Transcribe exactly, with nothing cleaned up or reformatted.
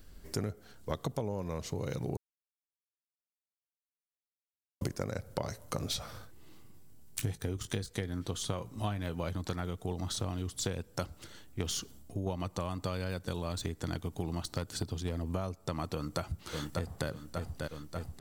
vaikkapa luonnonsuojeluun pitäneet paikkansa. Ehkä yksi keskeinen tuossa aineenvaihdunta näkökulmassa on just se, että jos huomataan tai ajatellaan siitä näkökulmasta, että se tosiaan on välttämätöntä, että, että, että, että